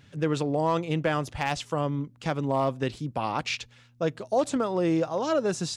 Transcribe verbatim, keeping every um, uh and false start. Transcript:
There was a long inbounds pass from Kevin Love that he botched. Like, ultimately, a lot of this is